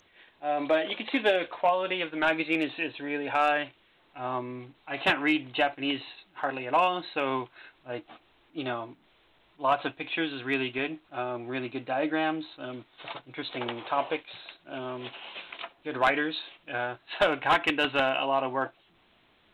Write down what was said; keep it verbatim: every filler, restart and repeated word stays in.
Um, but you can see the quality of the magazine is, is really high. Um, I can't read Japanese hardly at all, so like, you know, lots of pictures is really good. Um, really good diagrams, um, interesting topics, um, good writers. Uh, so Kaken does a, a lot of work